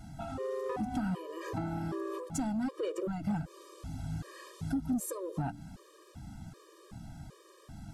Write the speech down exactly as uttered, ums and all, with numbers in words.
ตายแล้วใจน่าเกลียดจังเลยค่ะก็คุณโศกอะ